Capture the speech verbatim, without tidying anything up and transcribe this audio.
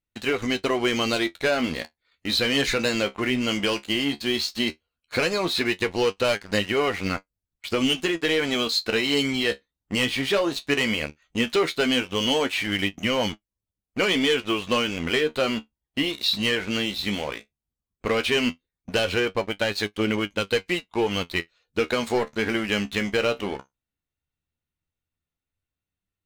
Трехметровый монолит камня и замешанный на курином белке извести хранил в себе тепло так надежно, что внутри древнего строения не ощущалось перемен не то что между ночью или днем, но и между знойным летом и снежной зимой. Впрочем, даже попытайся кто-нибудь натопить комнаты до комфортных людям температур,